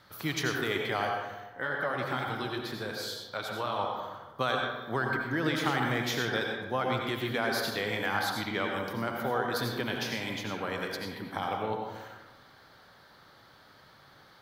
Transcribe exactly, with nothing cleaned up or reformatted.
future of the A P I. Eric already kind of alluded to this as well, but we're really trying to make sure that what we give you guys today and ask you to go implement for isn't going to change in a way that's incompatible